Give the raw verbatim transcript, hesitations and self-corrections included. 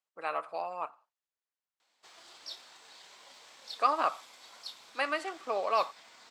เวลาเราทอด ก็แบบ ไม่ ไม่เชิงโพะหรอก